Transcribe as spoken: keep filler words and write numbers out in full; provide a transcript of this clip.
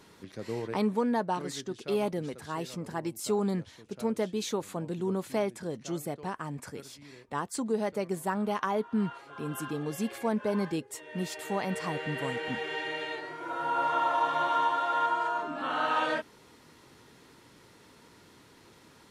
Ein wunderbares Stück Erde mit reichen Traditionen, betont der Bischof von Belluno Feltre, Giuseppe Antrich. Dazu gehört der Gesang der Alpen, den sie dem Musikfreund Benedikt nicht vorenthalten wollten.